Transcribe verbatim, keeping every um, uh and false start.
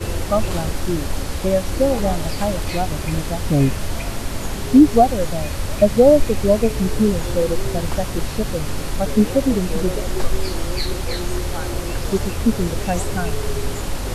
Buffalo Creek. They are still around the highest levels in the decade. These weather events, as well as the global container shortage that affected shipping, are contributing to this, which is keeping the price high.